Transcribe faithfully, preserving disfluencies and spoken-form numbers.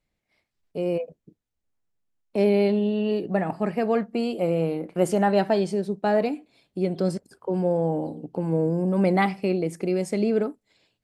Eh, él, bueno, Jorge Volpi, eh, recién había fallecido su padre y entonces como, como un homenaje le escribe ese libro